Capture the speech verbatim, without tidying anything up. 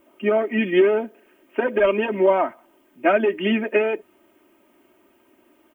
qui ont eu lieu ces derniers mois dans l'Église et